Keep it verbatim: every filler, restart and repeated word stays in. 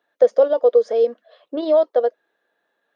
olla koduseim, nii ootavad